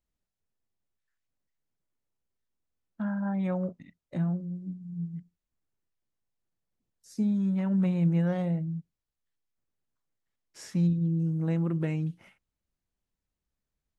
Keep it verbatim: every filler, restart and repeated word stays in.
Ah, é um, é um, sim, é um meme, né? Sim, lembro bem.